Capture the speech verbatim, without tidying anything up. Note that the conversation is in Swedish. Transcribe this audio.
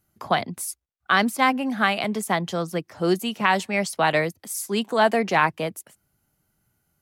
Quince. I'm snagging high-end essentials like cozy cashmere sweaters, sleek leather jackets.